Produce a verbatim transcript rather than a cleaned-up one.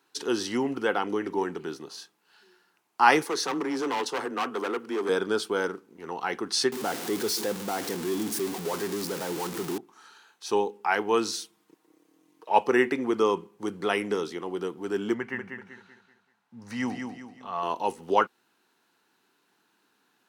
assumed that I'm going to go into business. I, for some reason, also had not developed the awareness where, you know, I could sit back, take a step back and really think what it is that I want to do. So I was operating with a with blinders, you know, with a with a limited view uh, of what